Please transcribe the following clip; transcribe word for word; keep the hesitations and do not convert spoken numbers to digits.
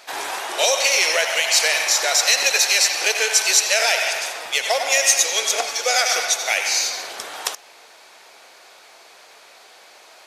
Okay, Red Wings-Fans, das Ende des ersten Drittels ist erreicht. Wir kommen jetzt zu unserem Überraschungspreis.